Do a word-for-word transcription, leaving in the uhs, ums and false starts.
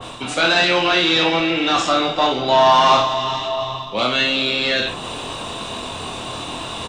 فليغيرن خلق الله ومن يت